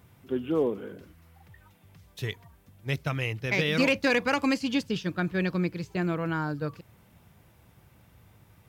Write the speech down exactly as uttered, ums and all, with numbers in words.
peggiore. Sì, nettamente, è eh, vero. Direttore, però come si gestisce un campione come Cristiano Ronaldo? Che...